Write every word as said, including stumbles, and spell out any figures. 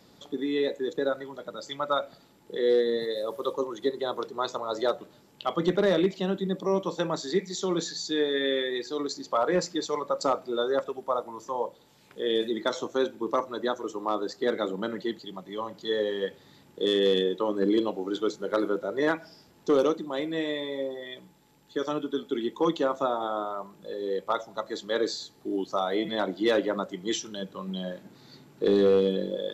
Επειδή τη Δευτέρα ανοίγουν τα καταστήματα, ε, οπότε ο κόσμος βγαίνει και να προετοιμάσει τα μαγαζιά του. Από εκεί πέρα η αλήθεια είναι ότι είναι πρώτο θέμα συζήτηση σε όλες τις, σε όλες τις παρέες και σε όλα τα chat. Δηλαδή αυτό που παρακολουθώ, ε, ειδικά στο Facebook, που υπάρχουν διάφορες ομάδες και εργαζομένων και επιχειρηματιών και ε, των Ελλήνων που βρίσκονται στη Μεγάλη Βρετανία. Το ερώτημα είναι ποιο θα είναι το τελετουργικό και αν θα ε, υπάρχουν κάποιες μέρες που θα είναι αργία για να τιμήσουν τον, ε, ε,